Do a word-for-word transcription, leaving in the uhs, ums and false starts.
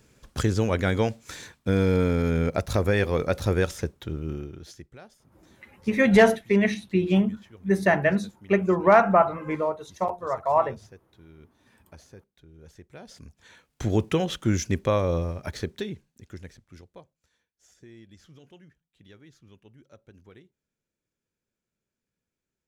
présents à Guingamp euh, à travers, à travers cette, euh, ces places. If you just finished speaking this sentence, click the red button below to stop the recording. À, cette, à ces places. Pour autant, ce que je n'ai pas accepté, et que je n'accepte toujours pas, c'est les sous-entendus, qu'il y avait sous-entendus à peine voilés.